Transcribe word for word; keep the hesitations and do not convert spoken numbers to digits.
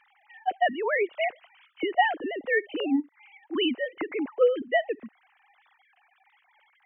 On February fifth, two thousand thirteen, leads us to conclude that the